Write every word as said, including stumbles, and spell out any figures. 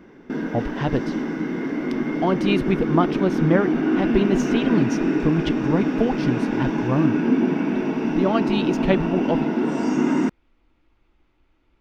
of habit. Ideas with much less merit have been the seedlings from which great fortunes have grown. The idea is capable of